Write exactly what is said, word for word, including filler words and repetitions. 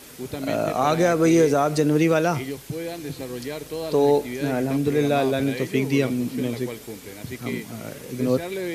आ गया भाई अज़ाब जनवरी वाला, तो अल्हम्दुलिल्लाह अल्लाह ने तौफीक दी, हम इग्नोर